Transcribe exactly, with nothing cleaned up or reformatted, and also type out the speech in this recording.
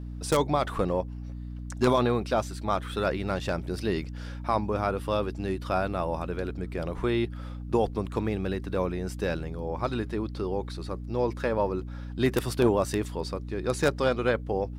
såg matchen och det var nog en klassisk match sådär innan Champions League. Hamburg hade för övrigt ny tränare och hade väldigt mycket energi. Dortmund kom in med lite dålig inställning och hade lite otur också. Så att noll tre var väl lite för stora siffror. Så att jag, jag sätter ändå det på